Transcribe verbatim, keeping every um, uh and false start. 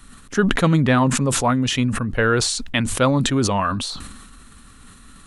tripped coming down from the flying machine from Paris and fell into his arms.